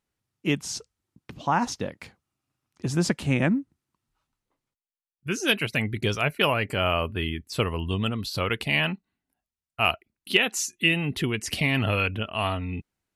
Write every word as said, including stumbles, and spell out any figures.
it's plastic. Is this a can? This is interesting because I feel like uh, the sort of aluminum soda can uh, gets into its canhood on